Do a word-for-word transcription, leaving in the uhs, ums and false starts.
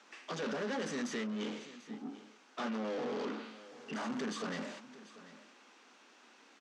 あ、じゃあ誰々先生にあのなんていうんですかね、